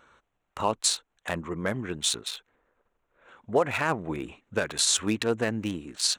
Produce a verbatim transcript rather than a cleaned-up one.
thoughts and remembrances. What have we that is sweeter than these?